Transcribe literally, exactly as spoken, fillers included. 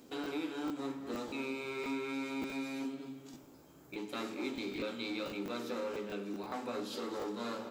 Kitab ini yakni yang dibaca oleh Nabi Muhammad sallallahu